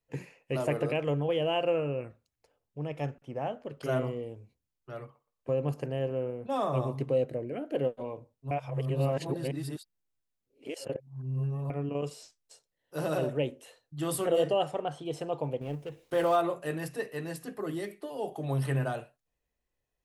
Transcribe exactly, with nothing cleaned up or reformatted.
La Exacto, verdad. Carlos. No voy a dar una cantidad Claro, porque claro. podemos tener algún No, tipo de problema, pero no, ah, no, no, yo no dices. eso, No. Carlos, el rate. Yo Pero de soñé, todas formas sigue siendo conveniente. pero a lo- en este, en este proyecto o como en general.